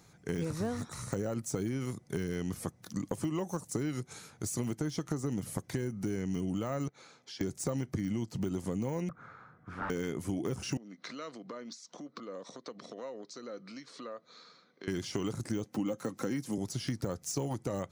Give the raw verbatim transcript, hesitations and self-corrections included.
גבר? חייל צעיר, אפילו לא כל כך צעיר, עשרים ותשע כזה, מפקד מעולל, שיצא מפעילות בלבנון, והוא איכשהו נקלע, והוא בא עם סקופ לאחות הבכורה, הוא רוצה להדליף לה, שהולכת להיות פעולה קרקעית, והוא רוצה שהיא תעצור את